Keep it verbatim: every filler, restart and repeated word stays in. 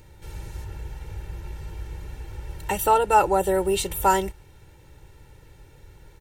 I thought about whether we should find